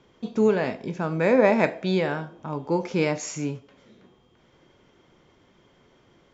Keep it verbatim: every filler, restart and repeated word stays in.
me too leh if I'm very very happy ah I'll go K_F_C